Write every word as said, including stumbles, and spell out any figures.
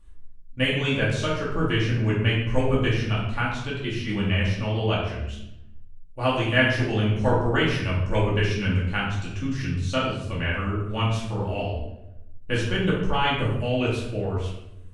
namely that such a provision would make prohibition a constant issue in national elections, while the actual incorporation of prohibition in the Constitution settles the matter once for all, has been deprived of all its force